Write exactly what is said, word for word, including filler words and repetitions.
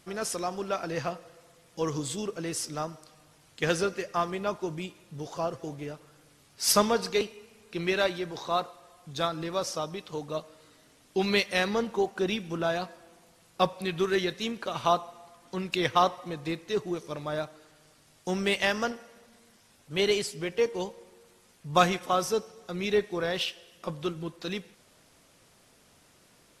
आमिना सलामुल्लाह अलैहा और हुजूर अलैहिस्सलाम कि हजरत आमिना को भी बुखार हो गया। समझ गई कि मेरा ये बुखार जानलेवा साबित होगा। उम्मे ऐमन को करीब बुलाया, अपने दुर्र यतीम का हाथ उनके हाथ में देते हुए फरमाया, उम्मे ऐमन, मेरे इस बेटे को बाहिफाजत अमीर कुरैश अब्दुल मुत्तलिब